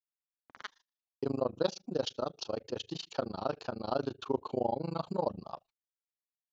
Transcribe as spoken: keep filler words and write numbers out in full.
Im Nordwesten der Stadt zweigt der Stichkanal Canal de Tourcoing nach Norden ab.